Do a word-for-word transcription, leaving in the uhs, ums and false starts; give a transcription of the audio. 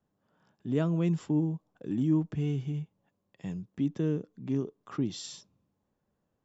Liang Wenfu Liu Peihe and Peter Gilchrist